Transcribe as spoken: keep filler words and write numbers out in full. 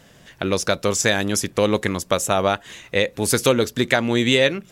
a los catorce años y todo lo que nos pasaba, eh, pues esto lo explica muy bien.